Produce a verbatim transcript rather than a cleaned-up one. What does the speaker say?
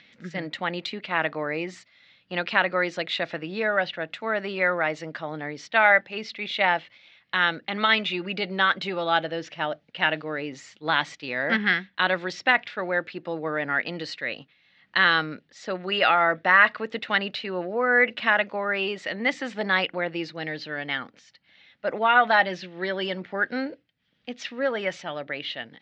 mm-hmm. in twenty-two categories. You know, categories like Chef of the Year, Restaurateur of the Year, Rising Culinary Star, Pastry Chef. Um, and mind you, we did not do a lot of those cal- categories last year mm-hmm. out of respect for where people were in our industry. Um, so we are back with the twenty-two award categories, and this is the night where these winners are announced. But while that is really important, it's really a celebration.